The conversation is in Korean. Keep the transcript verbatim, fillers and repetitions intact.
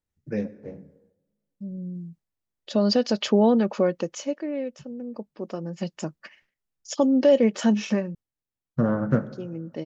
네, 네. 음, 저는 살짝 조언을 구할 때 책을 찾는 것보다는 살짝 선배를 찾는 아, 느낌인데,